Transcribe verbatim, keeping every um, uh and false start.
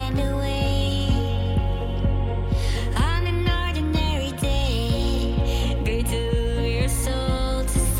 On an ordinary day, be to your soul to